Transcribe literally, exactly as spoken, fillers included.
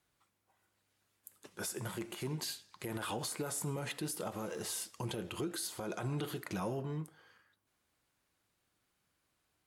das innere Kind gerne rauslassen möchtest, aber es unterdrückst, weil andere glauben,